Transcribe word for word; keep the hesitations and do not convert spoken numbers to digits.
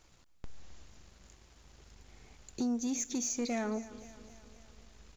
индийский сериал